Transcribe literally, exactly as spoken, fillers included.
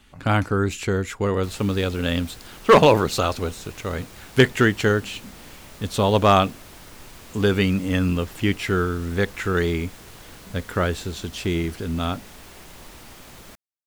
Conquerors Church, what were some of the other names? They're all over Southwest Detroit. Victory Church. It's all about living in the future victory that Christ has achieved and not